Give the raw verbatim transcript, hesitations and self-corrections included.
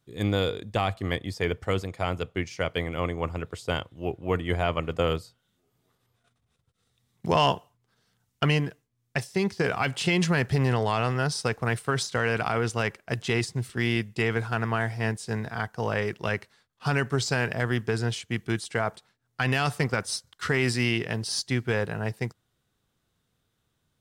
in the document, you say the pros and cons of bootstrapping and owning one hundred percent. What, what do you have under those? Well, I mean, I think that I've changed my opinion a lot on this. Like when I first started, I was like a Jason Fried, David Heinemeier Hansson acolyte, like one hundred percent every business should be bootstrapped. I now think that's crazy and stupid. And I think